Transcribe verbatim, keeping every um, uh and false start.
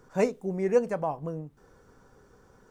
เฮ้ยกูมีเรื่องจะบอกมึง